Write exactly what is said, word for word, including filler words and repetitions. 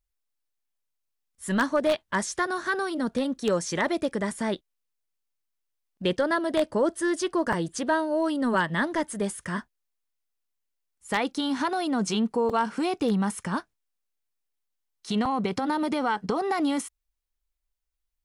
スマホで明日のハノイの天気を調べてください。ベトナムで交通事故が一番多いのは何月ですか？最近ハノイの人口は増えていますか？昨日ベトナムではどんなニュース